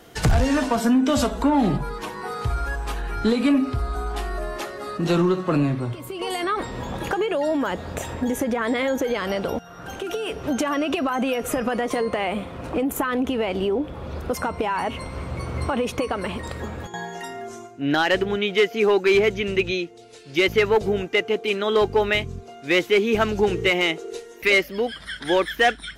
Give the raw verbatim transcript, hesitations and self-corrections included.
अरे मैं पसंद तो सबको हूँ, लेकिन जरूरत पड़ने पर किसी के लिए ना कभी रो मत। जिसे जाना है उसे जाने दो, क्योंकि जाने के बाद ही अक्सर पता चलता है इंसान की वैल्यू, उसका प्यार और रिश्ते का महत्व। नारद मुनि जैसी हो गई है जिंदगी। जैसे वो घूमते थे तीनों लोकों में, वैसे ही हम घूमते हैं फेसबुक, व्हाट्सएप